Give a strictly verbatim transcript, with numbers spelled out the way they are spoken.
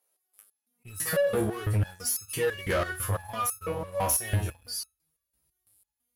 He is currently working as a security guard for a hospital in Los Angeles.